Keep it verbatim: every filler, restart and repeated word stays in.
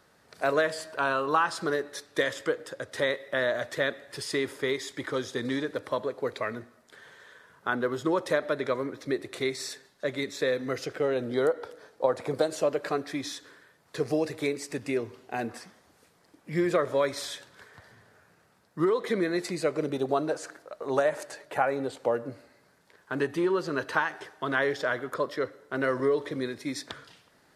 A last, uh, last-minute, desperate att uh, attempt to save face because they knew that the public were turning. And there was no attempt by the government to make the case against uh, Mercosur in Europe or to convince other countries to vote against the deal and use our voice. Rural communities are going to be the one that's left carrying this burden. And the deal is an attack on Irish agriculture and our rural communities